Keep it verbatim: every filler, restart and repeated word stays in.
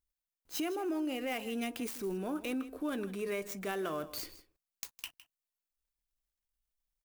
Chiemo mong'ere ahinya Kisumo en kuon gi rech galot.